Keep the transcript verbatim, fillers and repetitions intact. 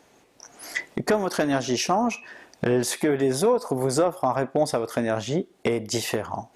Et comme votre énergie change, ce que les autres vous offrent en réponse à votre énergie est différent.